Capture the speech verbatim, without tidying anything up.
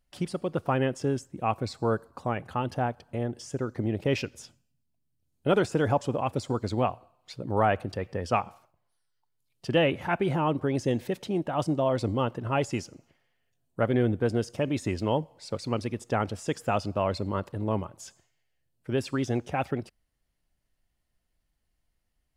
keeps up with the finances, the office work, client contact, and sitter communications. Another sitter helps with office work as well, so that Mariah can take days off. Today, Happy Hound brings in fifteen thousand dollars a month in high season. Revenue in the business can be seasonal, so sometimes it gets down to six thousand dollars a month in low months. For this reason, Catherine